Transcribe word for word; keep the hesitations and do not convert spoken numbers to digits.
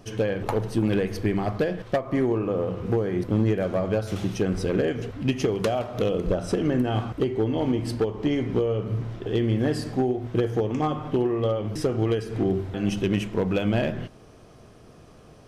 de opțiunile exprimate. Papiul Bolyai Unirea va avea suficienți elevi, Liceul de Artă de asemenea, economic, sportiv, Eminescu, Reformatul, Săvulescu, niște mici probleme.